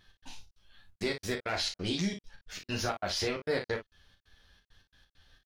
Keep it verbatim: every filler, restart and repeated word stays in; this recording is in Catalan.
des de Brasnill fins a la Selva de Ter.